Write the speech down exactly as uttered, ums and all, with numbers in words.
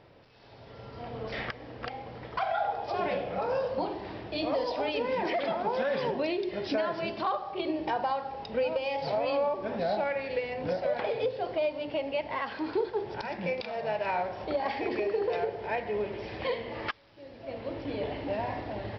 Sorry, put in oh, the stream. Okay. we now we talking about reverse stream. Oh, yeah. Sorry, Lynn. Yeah. Sorry. It's okay. We can get out. I can get that out. Yeah. I can get it out. I do it. You can put here. Yeah.